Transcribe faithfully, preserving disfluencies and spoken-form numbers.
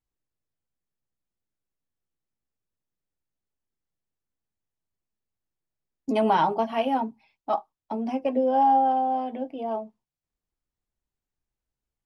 Nhưng mà ông có thấy không? Ờ, ông thấy cái đứa đứa kia không?